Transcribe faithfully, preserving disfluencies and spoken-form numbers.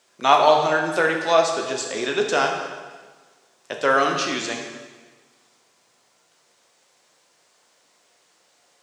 Not all one hundred thirty plus, but just eight at a time, at their own choosing.